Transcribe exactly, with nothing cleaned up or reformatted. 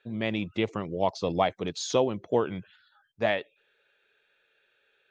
many different walks of life, but it's so important that